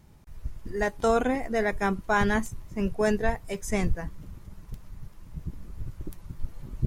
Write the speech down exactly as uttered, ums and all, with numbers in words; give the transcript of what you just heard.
La torre de las campanas se encuentra exenta.